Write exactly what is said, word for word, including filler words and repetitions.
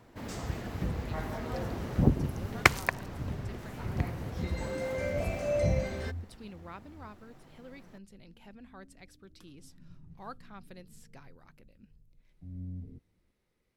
Between Robin Roberts, Hillary Clinton, and Kevin Hart's expertise, our confidence skyrocketed.